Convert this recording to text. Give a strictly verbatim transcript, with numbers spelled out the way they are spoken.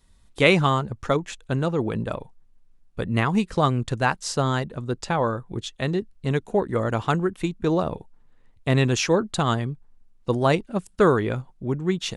Gahan approached another window, but now he clung to that side of the tower which ended in a courtyard a hundred feet below, and in a short time the light of Thuria would reach him.